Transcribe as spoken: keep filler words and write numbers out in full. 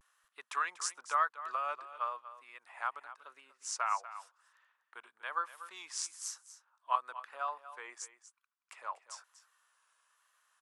It drinks the dark blood of the inhabitant of the South, but it never feasts on the pale-faced Celt.